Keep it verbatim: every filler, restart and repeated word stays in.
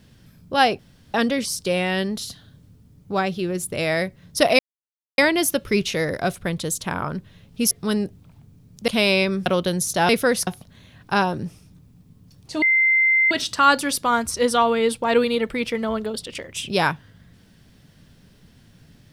like, understand why he was there. So Aaron is the preacher of Prentisstown. He's when they came, settled and stuff. They first, um, to which Todd's response is always, "Why do we need a preacher? No one goes to church." Yeah.